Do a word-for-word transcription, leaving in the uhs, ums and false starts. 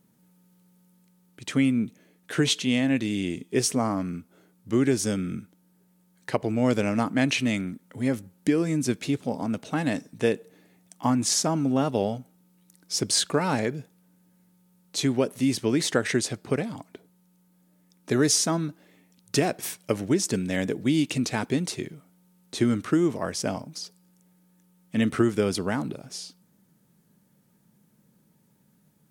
between Christianity, Islam, Buddhism, a couple more that I'm not mentioning, we have billions of people on the planet that on some level subscribe to what these belief structures have put out. There is some depth of wisdom there that we can tap into to improve ourselves and improve those around us.